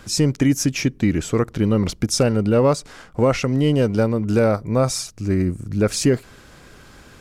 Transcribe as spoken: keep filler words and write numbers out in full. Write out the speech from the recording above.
семь тридцать четыре сорок три, номер специально для вас. Ваше мнение для, для нас, для, для всех.